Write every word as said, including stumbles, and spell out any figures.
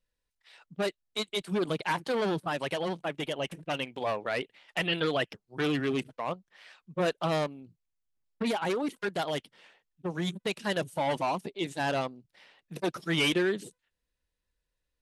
But it, it's weird. Like after level five, like at level five, they get like stunning blow, right? And then they're like really, really strong. But um, but yeah, I always heard that like the reason they kind of falls off is that um the creators